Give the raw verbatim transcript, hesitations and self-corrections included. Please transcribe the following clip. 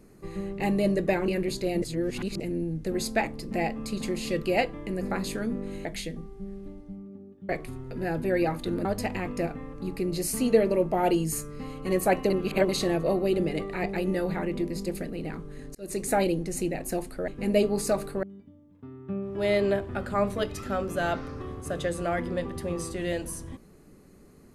And then the bounty understands and the respect that teachers should get in the classroom. Action. Uh, very often, how to act up. You can just see their little bodies, and it's like the recognition of, oh, wait a minute, I, I know how to do this differently now. So it's exciting to see that self-correct, and they will self-correct. When a conflict comes up, such as an argument between students,